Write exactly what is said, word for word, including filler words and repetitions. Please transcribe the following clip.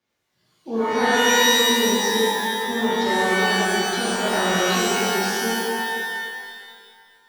Uruhare rw'ubuhinzi bw'umuryango mu gutunga abatuye isi